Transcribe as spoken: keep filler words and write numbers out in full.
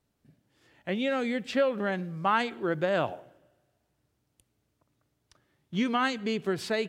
And you know, your children might rebel. You might be forsaken